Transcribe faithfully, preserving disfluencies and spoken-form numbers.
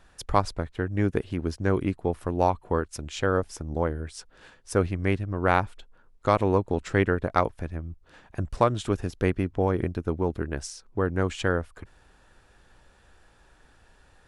This prospector knew that he was no equal for law courts and sheriffs and lawyers, so he made him a raft, got a local trader to outfit him, and plunged with his baby boy into the wilderness, where no sheriff could.